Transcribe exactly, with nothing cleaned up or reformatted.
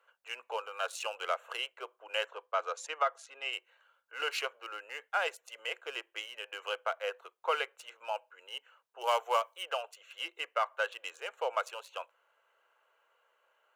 d'une condamnation de l'Afrique pour n'être pas assez vaccinée. Le chef de l'ONU a estimé que les pays ne devraient pas être collectivement punis pour avoir identifié et partagé des informations scientifiques.